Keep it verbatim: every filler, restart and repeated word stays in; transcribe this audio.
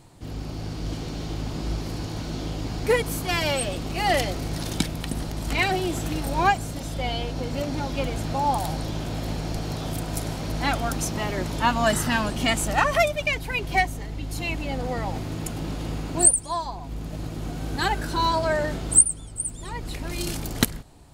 Good stay, good. Now he's he wants to stay because then he'll get his ball. That works better. I've always found with Kessa. How do you think I train Kessa to be champion of the world? With a ball, not a collar, not a treat.